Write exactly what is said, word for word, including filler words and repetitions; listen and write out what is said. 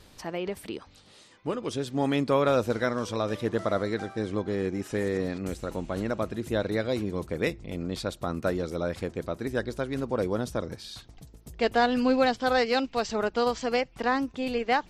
de aire frío. Bueno, pues es momento ahora de acercarnos a la D G T para ver qué es lo que dice nuestra compañera Patricia Arriaga y lo que ve en esas pantallas de la D G T. Patricia, ¿qué estás viendo por ahí? Buenas tardes. ¿Qué tal? Muy buenas tardes, John. Pues sobre todo se ve tranquilidad